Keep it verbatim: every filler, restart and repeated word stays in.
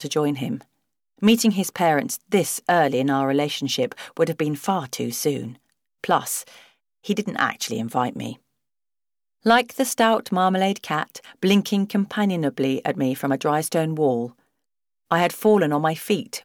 to join him. Meeting his parents this early in our relationship would have been far too soon. Plus, he didn't actually invite me. Like the stout marmalade cat blinking companionably at me from a dry stone wall, I had fallen on my feet